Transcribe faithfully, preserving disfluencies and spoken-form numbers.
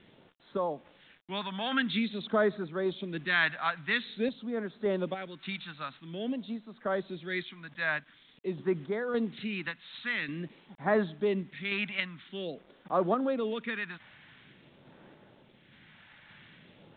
So, well, the moment Jesus Christ is raised from the dead, uh, this, this we understand the Bible teaches us. The moment Jesus Christ is raised from the dead is the guarantee that sin has been paid in full. Uh, one way to look at it is